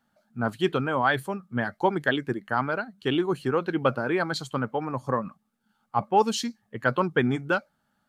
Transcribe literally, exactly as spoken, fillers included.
να βγει το νέο iPhone με ακόμη καλύτερη κάμερα και λίγο χειρότερη μπαταρία μέσα στον επόμενο χρόνο. Απόδοση εκατόν πενήντα